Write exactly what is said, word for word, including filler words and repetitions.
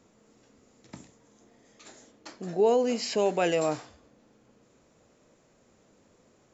голы соболева